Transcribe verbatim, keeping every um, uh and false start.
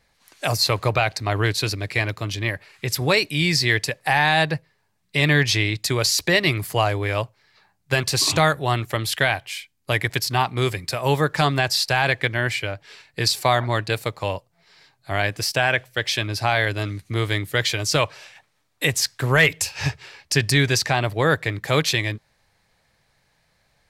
So go back to my roots as a mechanical engineer. It's way easier to add energy to a spinning flywheel than to start one from scratch. Like if it's not moving, to overcome that static inertia is far more difficult. All right. The static friction is higher than moving friction. And so it's great to do this kind of work and coaching. And